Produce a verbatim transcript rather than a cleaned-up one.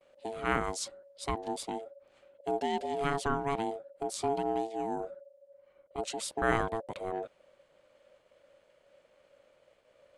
He has, said Lucy. Indeed he has already, in sending me you. And she smiled up at him.